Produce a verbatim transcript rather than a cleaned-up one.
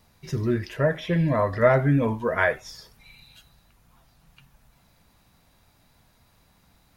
To lose traction while driving over ice.